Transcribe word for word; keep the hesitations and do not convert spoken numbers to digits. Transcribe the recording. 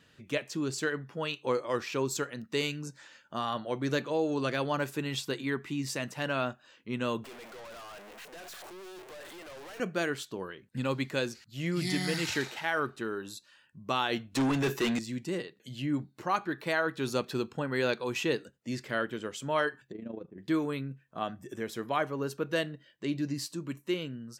get to a certain point or, or show certain things, um, or be like, oh, like I want to finish the earpiece antenna, you know, gimmick going on. That's cool, but you know, write a better story, you know, because you yeah. diminish your characters by doing the things you did. You prop your characters up to the point where you're like, oh shit, these characters are smart, they know what they're doing, um, they're survivalists, but then they do these stupid things